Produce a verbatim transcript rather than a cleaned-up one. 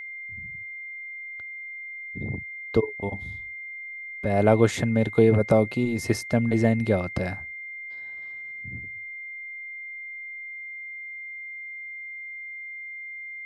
तो पहला क्वेश्चन मेरे को ये बताओ कि सिस्टम डिज़ाइन क्या होता है।